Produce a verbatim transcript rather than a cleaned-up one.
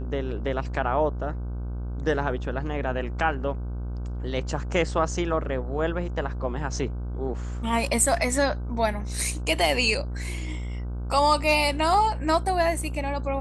del, de las caraotas, de las habichuelas negras, del caldo, le echas queso así, lo revuelves y te las comes así. Uf. Ay, eso, eso, bueno, ¿qué te digo? Como que no, no te voy a decir que no lo probé.